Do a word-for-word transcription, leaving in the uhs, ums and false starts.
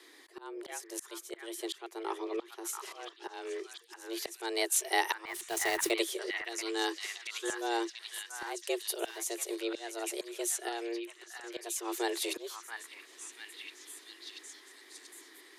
dass du das richtig, richtig Schrott dann auch mal gemacht hast. Ähm, also nicht, dass man jetzt äh, erhofft, dass er jetzt wirklich wieder so eine schlimme Zeit gibt oder dass jetzt irgendwie wieder sowas Ähnliches ähm, passiert. Das hoffen wir natürlich nicht.